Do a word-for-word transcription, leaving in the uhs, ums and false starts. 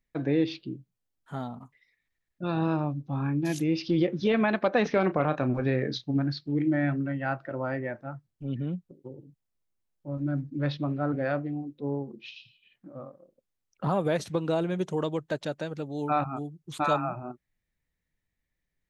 देश की। हाँ। आ, बांग्लादेश की, ये, ये मैंने पता है, इसके बारे में पढ़ा था मुझे स्कूल, मैंने स्कूल में हमने याद करवाया गया था। हम्म। तो और मैं वेस्ट बंगाल गया भी हूँ तो श- आ, हाँ, वेस्ट बंगाल में भी थोड़ा बहुत टच आता है, मतलब वो हाँ हाँ वो हाँ उसका हाँ हाँ